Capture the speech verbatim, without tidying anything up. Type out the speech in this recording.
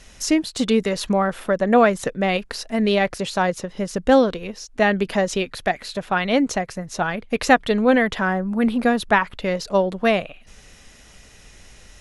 seems to do this more for the noise it makes and the exercise of his abilities than because he expects to find insects inside, except in wintertime when he goes back to his old ways.